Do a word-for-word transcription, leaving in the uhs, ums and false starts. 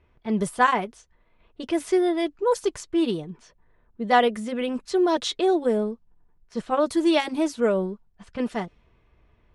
And besides, he considered it most expedient, without exhibiting too much ill will, to follow to the end his role as confessor.